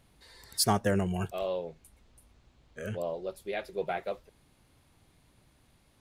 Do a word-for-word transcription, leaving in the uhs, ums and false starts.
It's not there no more. Oh. Yeah. Well, let's. We have to go back up.